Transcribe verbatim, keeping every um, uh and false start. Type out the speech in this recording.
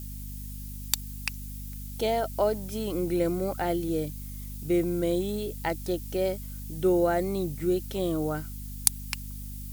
Ke odi nglemu alie be meyi akeke do wani dweken wa.